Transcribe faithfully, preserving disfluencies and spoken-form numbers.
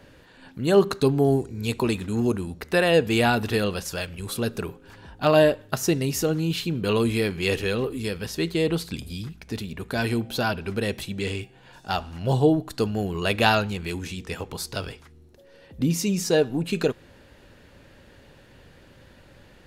Měl k tomu několik důvodů, které vyjádřil ve svém newsletteru, ale asi nejsilnějším bylo, že věřil, že ve světě je dost lidí, kteří dokážou psát dobré příběhy a mohou k tomu legálně využít jeho postavy. D C se vůči